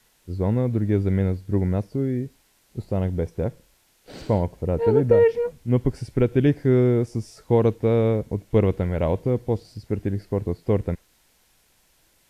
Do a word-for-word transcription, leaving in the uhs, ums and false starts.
сезона, другия замина с друго място и останах без тях. С по-малко приятели, да. Но пък се сприятелих а, с хората от първата ми работа, после се сприятелих с хората от втората.